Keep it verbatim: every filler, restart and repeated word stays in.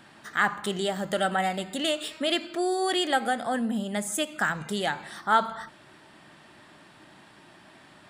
आपके लिए हथौड़ा बनाने के लिए मेरी पूरी लगन और मेहनत से काम किया। अब